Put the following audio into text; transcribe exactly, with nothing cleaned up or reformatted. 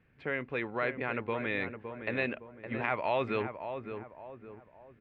turn and play right behind Aubameyang, and then you have Ozil.